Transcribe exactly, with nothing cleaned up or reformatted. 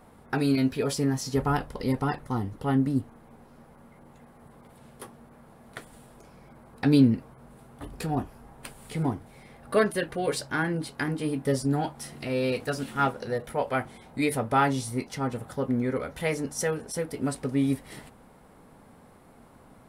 I mean, and people are saying this is your back, your back plan, plan B. I mean, come on, come on. According to the reports, Ange, Ange does not, uh, doesn't have the proper UEFA badges to take charge of a club in Europe at present. Celtic must believe